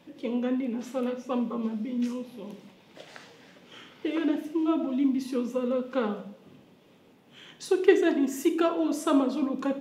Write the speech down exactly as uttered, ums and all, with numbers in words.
Kengandi na sala samba mabinyoso. Eyo na singa bolimbisi ozalaka. Soki ezali sika o sama zoloka